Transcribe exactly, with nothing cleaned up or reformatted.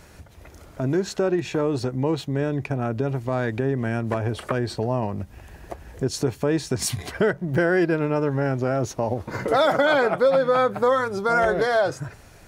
A new study shows that most men can identify a gay man by his face alone. It's the face that's buried in another man's asshole. All right, Billy Bob Thornton's been our guest.